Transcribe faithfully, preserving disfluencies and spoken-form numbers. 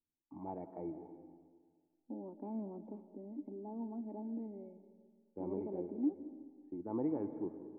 Maracaibo. Uh, acá me mataste, ¿eh? El lago más grande de, de América Latina. Sí, de América del Sur.